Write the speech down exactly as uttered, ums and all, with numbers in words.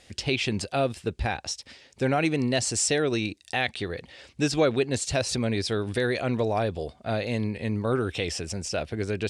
interpretations of the past. They're not even necessarily accurate. This is why witness testimonies are very unreliable uh, in, in murder cases and stuff, because they're just